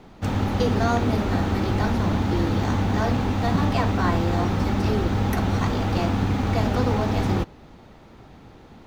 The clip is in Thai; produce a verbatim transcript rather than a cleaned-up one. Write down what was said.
อีกรอบหนึ่งอ่ะมันอีกตั้งสองปีอ่ะแล้วแล้วถ้าแกไปแล้วฉันจะอยู่กับใครอ่ะแกแกก็รู้ว่าแกสนิท